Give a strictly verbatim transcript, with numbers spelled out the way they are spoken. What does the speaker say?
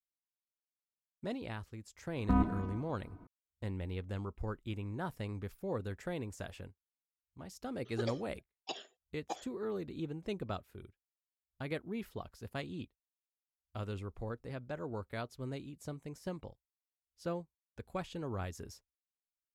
Many athletes train in the early morning, and many of them report eating nothing before their training session. My stomach isn't awake. It's too early to even think about food. I get reflux if I eat. Others report they have better workouts when they eat something simple. So the question arises,